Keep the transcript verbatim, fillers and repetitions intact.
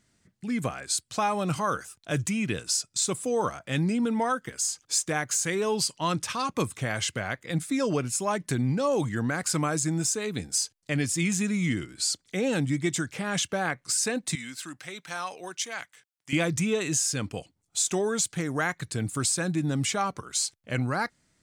Levi's, Plow and Hearth, Adidas, Sephora, and Neiman Marcus. Stack sales on top of cashback and feel what it's like to know you're maximizing the savings. And it's easy to use. And you get your cash back sent to you through PayPal or check. The idea is simple. Stores pay Rakuten for sending them shoppers, and Rakuten